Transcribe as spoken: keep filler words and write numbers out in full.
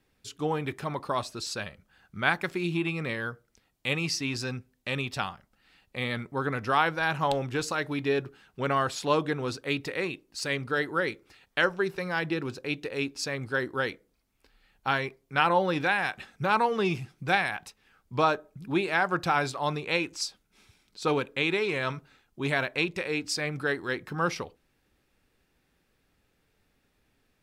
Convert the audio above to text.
is going to come across the same. McAfee Heating and Air, any season, anytime. And we're going to drive that home just like we did when our slogan was eight to eight, same great rate. Everything I did was eight to eight, same great rate. I not only that, not only that, but we advertised on the eights. So at eight a.m., we had an eight to eight, same great rate commercial.